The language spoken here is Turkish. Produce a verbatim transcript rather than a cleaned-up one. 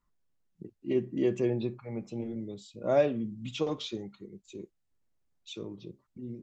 Yet- yeterince kıymetini bilmiyorsun. Hayır, birçok şeyin kıymeti şey olacak.